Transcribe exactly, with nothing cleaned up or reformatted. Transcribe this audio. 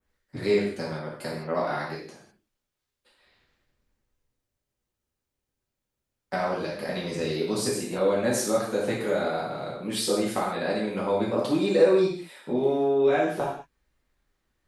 غير تمامًا، كان رائع جدًا. أقول لك أنمي زي إيه، بُص يا سيدي، هو الناس واخدة فكرة مش ظريفة عن الأنمي إن هو بيبقى طويل أوي وألف